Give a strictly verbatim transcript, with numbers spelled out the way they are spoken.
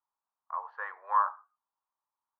I would say weren't